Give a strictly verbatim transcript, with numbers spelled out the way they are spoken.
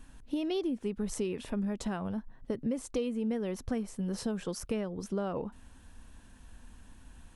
He immediately perceived from her tone that Miss Daisy Miller's place in the social scale was low.